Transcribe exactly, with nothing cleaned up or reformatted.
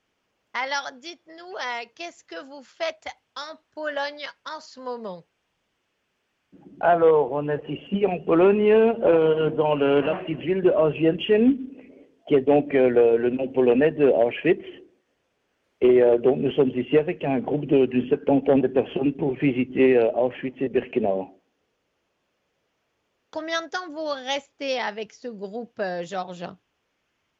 Alors, dites-nous, euh, qu'est-ce que vous faites en Pologne en ce moment? Alors, on est ici en Pologne, euh, dans le, la petite ville de Oświęcim, qui est donc euh, le, le nom polonais de Auschwitz. Et euh, donc, nous sommes ici avec un groupe de, de soixante-dix de personnes pour visiter euh, Auschwitz et Birkenau. Combien de temps vous restez avec ce groupe, euh, Georges?